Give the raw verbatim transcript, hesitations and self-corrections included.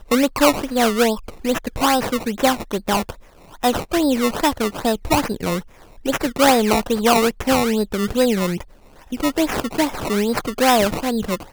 In the course of their walk, Mister Parrish had suggested that, as things were settled so pleasantly, Mister Grey might as well return with them to England, and to this suggestion Mister Grey assented.